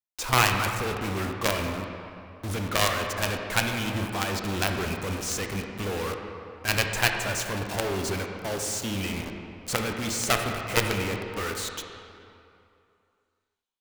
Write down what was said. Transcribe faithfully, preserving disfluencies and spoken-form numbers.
time I thought we were gone, the guards had a cunningly devised labyrinth on the second floor and attacked us from holes in a false ceiling, so that we suffered heavily at first.